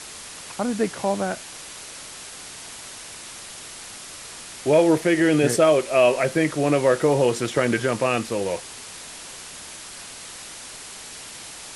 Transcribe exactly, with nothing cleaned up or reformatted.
How did they call that? While we're figuring this Great. out, uh, I think one of our co-hosts is trying to jump on solo.